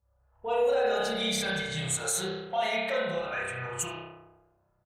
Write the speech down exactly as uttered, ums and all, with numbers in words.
为乌来德基地升级基础设施，欢迎更多的美军入驻。